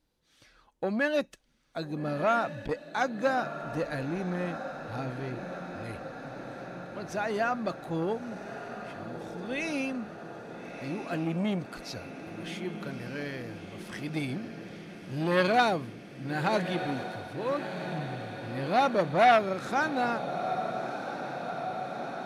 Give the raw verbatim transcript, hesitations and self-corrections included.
אומרת הגמרא באגה דאלימה הווה לה. זה היה מקום שהמוכרים היו אלימים קצת, אנשים כנראה מפחידים. לרב נהגי בכבוד, לרב בר חנה